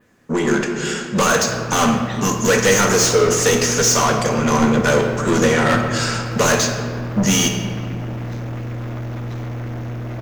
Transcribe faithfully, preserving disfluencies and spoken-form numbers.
weird, but um, like they have this whole fake facade going on about who they are, but the